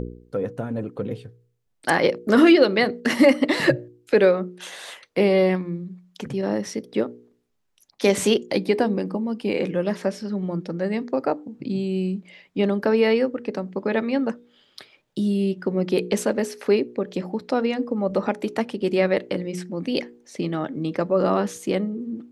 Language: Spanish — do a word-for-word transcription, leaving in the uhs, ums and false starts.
Todavía estaba en el colegio. Ah, ya. No, yo también. Pero, em, ¿qué te iba a decir yo? Que sí, yo también como que el Lola fue hace un montón de tiempo acá po, y yo nunca había ido porque tampoco era mi onda. Y como que esa vez fui porque justo habían como dos artistas que quería ver el mismo día. Si no, Nika pagaba cien